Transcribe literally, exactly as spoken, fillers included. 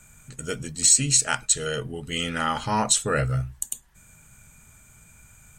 that the deceased actor will be in our hearts forever.